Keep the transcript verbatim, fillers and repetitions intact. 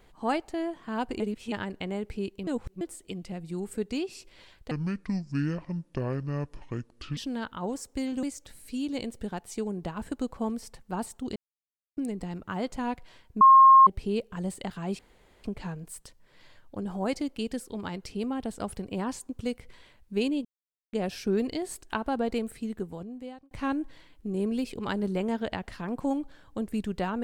Heute habe ich hier ein N L P-Impulsinterview für dich, damit du während deiner praktischen Ausbildung viele Inspirationen dafür bekommst, was du in deinem Alltag mit N L P alles erreichen kannst. Und heute geht es um ein Thema, das auf den ersten Blick weniger schön ist, aber bei dem viel gewonnen werden kann, nämlich um eine längere Erkrankung und wie du damit